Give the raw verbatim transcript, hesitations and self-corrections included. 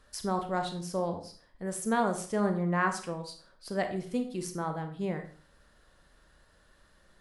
smelt Russian souls, and the smell is still in your nostrils, so that you think you smell them here.